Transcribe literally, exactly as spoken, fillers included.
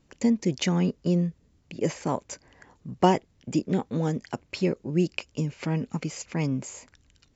tend to join in the assault but did not want appear weak in front of his friends.